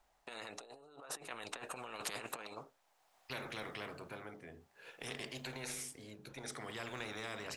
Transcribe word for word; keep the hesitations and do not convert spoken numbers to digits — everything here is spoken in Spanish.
Entonces eso es básicamente como lo que es el código. Claro, claro, claro, totalmente. Eh, eh, ¿y, tú tienes, ¿Y tú tienes como ya alguna idea de